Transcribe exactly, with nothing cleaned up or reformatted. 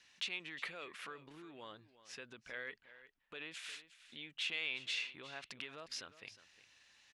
change your coat for a blue one, said the parrot. But if you change, you'll have to give up something.